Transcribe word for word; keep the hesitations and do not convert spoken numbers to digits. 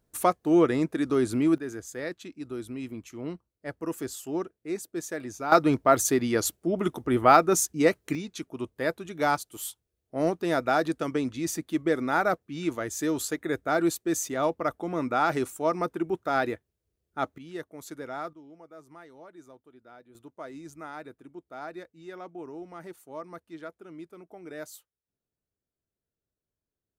O fator entre dois mil e dezessete e dois mil e vinte e um é professor especializado em parcerias público-privadas e é crítico do teto de gastos. Ontem, Haddad também disse que Bernard Api vai ser o secretário especial para comandar a reforma tributária. Api é considerado uma das maiores autoridades do país na área tributária e elaborou uma reforma que já tramita no Congresso.